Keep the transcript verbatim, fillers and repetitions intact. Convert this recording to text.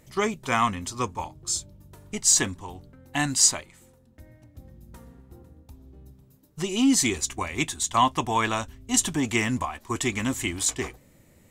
straight down into the box. It's simple and safe. The easiest way to start the boiler is to begin by putting in a few sticks.